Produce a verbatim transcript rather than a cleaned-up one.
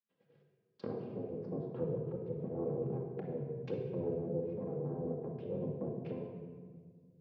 Sono tutti colori, ma per il pittore riuscire mai a capire perché.